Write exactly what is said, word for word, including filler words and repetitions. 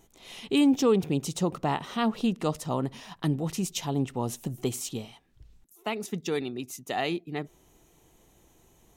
Ian joined me to talk about how he'd got on and what his challenge was for this year. Thanks for joining me today. You know,